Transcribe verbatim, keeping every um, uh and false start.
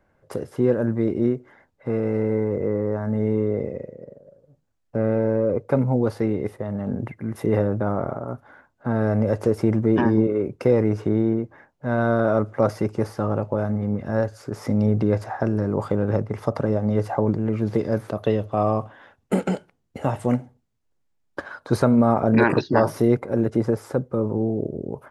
التأثير البيئي آه، يعني آه، كم هو سيء فعلا في هذا. آه، يعني التأثير مم. البيئي كارثي. آه، البلاستيك يستغرق يعني مئات السنين ليتحلل، وخلال هذه الفترة يعني يتحول إلى جزيئات دقيقة عفوا، تسمى نعم أسمع. الميكروبلاستيك، التي تتسبب